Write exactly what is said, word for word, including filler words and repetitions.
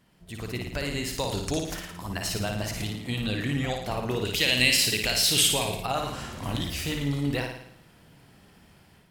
Du côté des Palais des Sports de Pau, en Nationale masculine un, l'Union Tarbes-Lourdes Pyrénées se déplace ce soir au Havre en Ligue féminine.